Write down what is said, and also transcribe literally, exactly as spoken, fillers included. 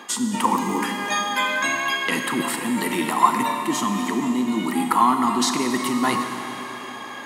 Tårnbord. Jeg tok frem det lille arket som Jon i Nordikaren hadde skrevet til meg.